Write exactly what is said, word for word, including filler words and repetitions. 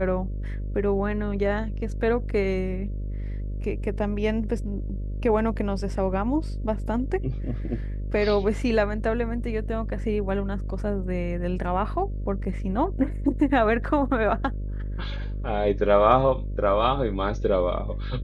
pero, pero bueno, ya que espero que, que, que también, pues, qué bueno que nos desahogamos bastante, pero pues sí, lamentablemente yo tengo que hacer igual unas cosas de, del trabajo, porque si no, a ver cómo me va. Ay, trabajo, trabajo y más trabajo.